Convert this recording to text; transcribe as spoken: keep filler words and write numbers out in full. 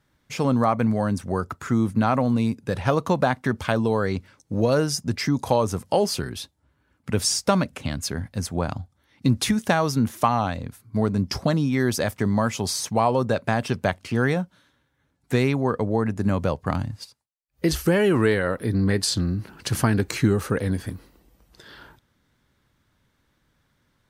Marshall and Robin Warren's work proved not only that Helicobacter pylori was the true cause of ulcers, but of stomach cancer as well. In two thousand five, more than twenty years after Marshall swallowed that batch of bacteria, they were awarded the Nobel Prize. It's very rare in medicine to find a cure for anything.